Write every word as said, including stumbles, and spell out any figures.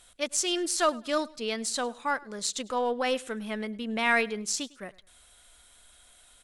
It seemed so guilty and so heartless to go away from him and be married in secret.